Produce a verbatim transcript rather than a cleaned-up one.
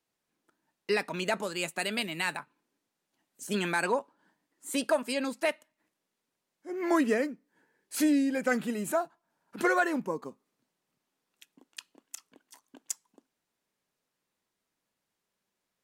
La comida podría estar envenenada. Sin embargo, sí confío en usted. Muy bien. Si le tranquiliza, probaré un poco.